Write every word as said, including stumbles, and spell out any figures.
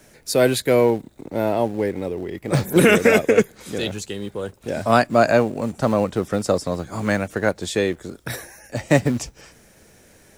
So I just go, uh, I'll wait another week and I'll figure it out. Like, dangerous know. game you play. Yeah. I, my, I, one time I went to a friend's house and I was like, oh man, I forgot to shave. Cause, and